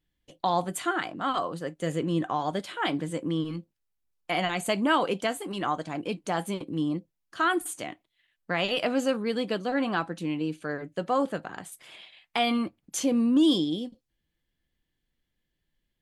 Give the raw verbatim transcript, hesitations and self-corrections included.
all the time. Oh, it was like, does it mean all the time? Does it mean, and I said, no, it doesn't mean all the time. It doesn't mean constant, right? It was a really good learning opportunity for the both of us. And to me,